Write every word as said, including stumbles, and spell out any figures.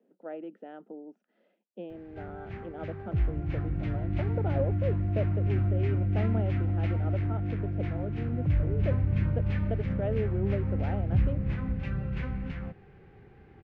great examples in uh, in other countries that we can learn from. But I also expect that we'll see, in the same way as we have in other parts of the technology industry, that, that, that Australia will lead the way. And I think